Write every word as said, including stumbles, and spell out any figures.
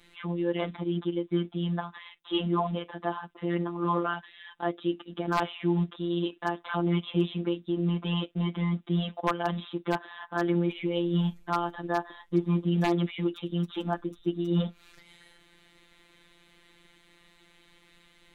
Shumyuren taringile zedina, Jiyone Tadahape Norola, a Jik Ganashunki, a Talu Chasing Begin Nede, Kolan Shika, Alimishui, Tada, Zedina, Nimshu, Chicken Chinga, the Sigi.